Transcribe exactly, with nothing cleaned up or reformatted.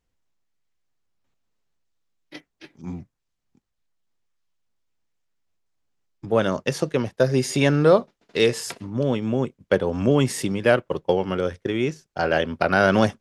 Mm, Bueno, eso que me estás diciendo es muy, muy, pero muy similar por cómo me lo describís a la empanada nuestra.